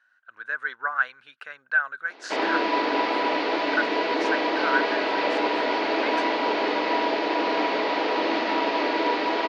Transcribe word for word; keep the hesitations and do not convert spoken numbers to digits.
and with every rhyme he came down a great step, pressing at the same time their faces.